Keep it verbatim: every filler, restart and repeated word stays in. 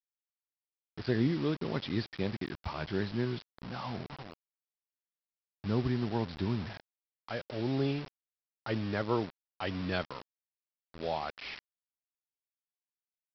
It's like, are you really going to watch E S P N to get your Padres news? No. Nobody in the world's doing that. I only, I never, I never watch